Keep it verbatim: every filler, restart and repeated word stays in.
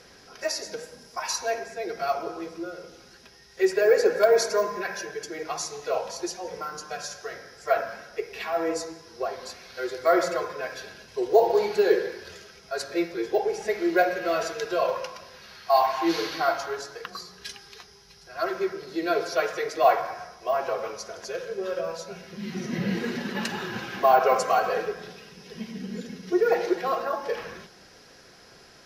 This is the fascinating thing about what we've learned, is there is a very strong connection between us and dogs. This whole man's best friend, it carries weight. There is a very strong connection. But what we do as people is what we think we recognise in the dog are human characteristics. And how many people do you know say things like, my dog understands every word I say. My dog's my baby. We do it, we can't help it.